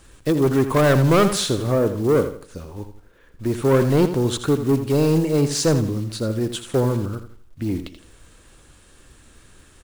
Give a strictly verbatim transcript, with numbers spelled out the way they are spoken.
It would require months of hard work, though, before Naples could regain a semblance of its former beauty.